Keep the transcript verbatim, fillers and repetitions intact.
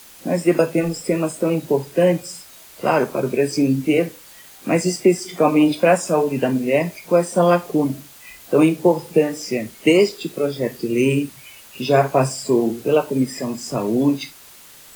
nós debatemos temas tão importantes, claro, para o Brasil inteiro, mas especificamente para a saúde da mulher, ficou essa lacuna. Então, a importância deste projeto de lei, que já passou pela Comissão de Saúde,